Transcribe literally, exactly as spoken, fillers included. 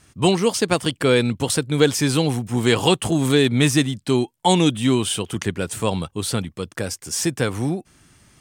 Bonjour, c'est Patrick Cohen. Pour cette nouvelle saison, vous pouvez retrouver mes éditos en audio sur toutes les plateformes au sein du podcast C'est à vous.